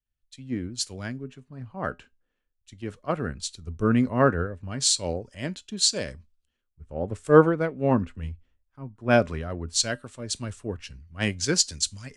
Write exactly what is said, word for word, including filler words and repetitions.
to use the language of my heart, to give utterance to the burning ardor of my soul, and to say, with all the fervor that warmed me, how gladly I would sacrifice my fortune, my existence, my